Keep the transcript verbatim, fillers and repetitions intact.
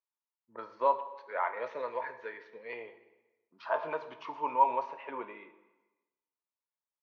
بالضبط، يعني مثلًا واحد زي اسمه إيه، مش عارف الناس بتشوفه إن هو ممثل حلو ليه؟